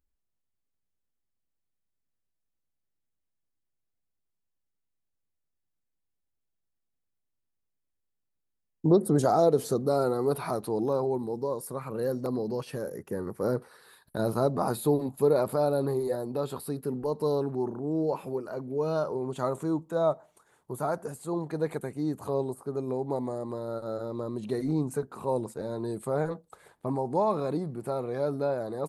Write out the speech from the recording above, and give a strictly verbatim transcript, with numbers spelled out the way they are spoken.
بص، مش عارف صدقني انا مدحت، والله هو الموضوع صراحة الريال ده موضوع شائك يعني، فاهم؟ يعني ساعات بحسهم فرقة فعلا هي عندها شخصية البطل والروح والأجواء ومش عارف ايه وبتاع، وساعات تحسهم كده كتاكيت خالص كده، اللي هما ما ما ما مش جايين سكة خالص يعني، فاهم؟ فالموضوع غريب بتاع الريال ده يعني.